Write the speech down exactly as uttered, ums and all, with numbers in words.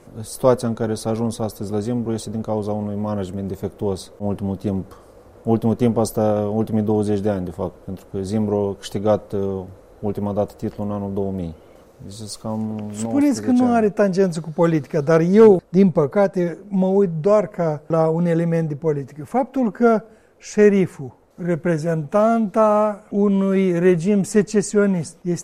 Situația în care s-a ajuns astăzi la Zimbru este din cauza unui management defectuos în ultimul timp. Ultimul timp asta, ultimii douăzeci de ani, de fapt, pentru că Zimbru a câștigat ultima dată titlul în anul două mii. Deci, cam spuneți că nu are tangență cu politica, dar eu, din păcate, mă uit doar ca la un element de politică. Faptul că șeriful, reprezentanta unui regim secesionist, este